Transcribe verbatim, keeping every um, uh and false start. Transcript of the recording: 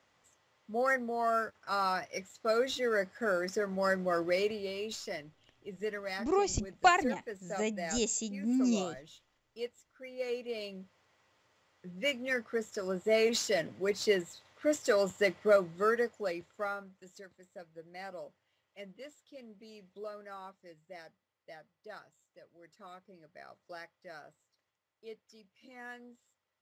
more and more uh, exposure occurs, or more and more radiation is interacting Бросить with the surface of that fuselage, it's creating Wigner crystallization, which is crystals that grow vertically from the surface of the metal. And this can be blown off as that, that dust that we're talking about, black dust. It depends